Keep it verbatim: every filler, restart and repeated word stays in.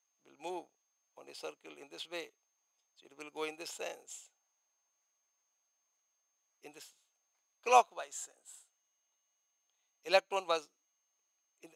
will move on a circle in this way. So it will go in this sense, in this clockwise sense. Electron was in